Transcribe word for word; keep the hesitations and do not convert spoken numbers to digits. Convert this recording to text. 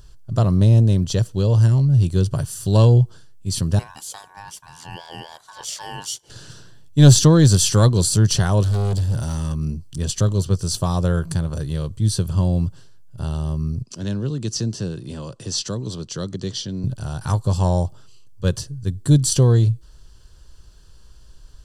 about a man named Jeff Wilhelm. He goes by Flo. He's from Dallas. You know, stories of struggles through childhood, um, you know, struggles with his father, kind of a, you know, abusive home, um, and then really gets into, you know, his struggles with drug addiction, uh, alcohol, but the good story